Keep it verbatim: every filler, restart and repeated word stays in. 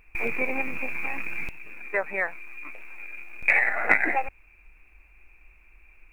Are you getting any distance? Still here.